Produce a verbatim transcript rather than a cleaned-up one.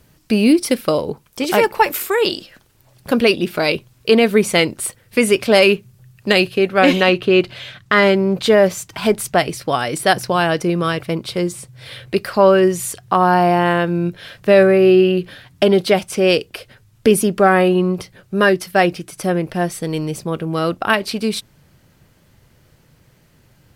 beautiful. Did you feel I, quite free? Completely free, in every sense. Physically, naked, roam naked, and just headspace-wise. That's why I do my adventures, because I am very energetic, busy-brained, motivated, determined person in this modern world. But I actually do